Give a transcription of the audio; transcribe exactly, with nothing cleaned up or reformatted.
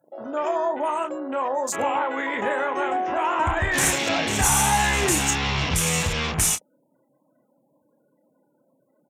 No one knows why we hear them crying tonight.